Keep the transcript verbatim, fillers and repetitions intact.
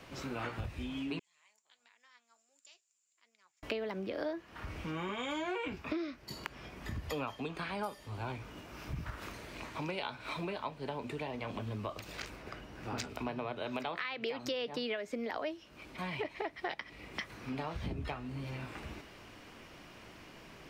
Xin lỗi bà yêu. Anh bảo nó ăn ngon muốn chết. Anh Ngọc kêu làm dữ. Anh Ngọc biến thái không? Trời ơi. Không biết ạ, không biết ông thì đâu cũng chưa ra là nhận mình làm vợ. Mình mình mình đâu. Ai biểu chê chi rồi xin lỗi. Mình đâu thêm chồng nha.